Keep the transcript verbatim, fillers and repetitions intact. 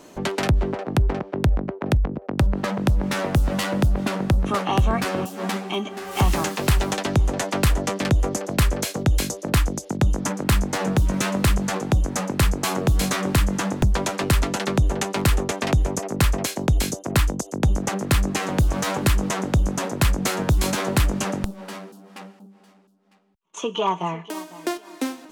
Forever and ever. Together.